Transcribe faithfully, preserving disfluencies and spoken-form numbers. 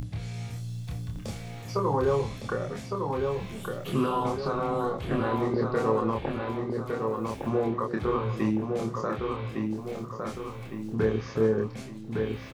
Eso lo voy a buscar, eso lo voy a buscar. No, o sea, en anime, pero no, en anime, pero no como un capítulo así, como un capítulo así, como un capítulo así, verse, verse.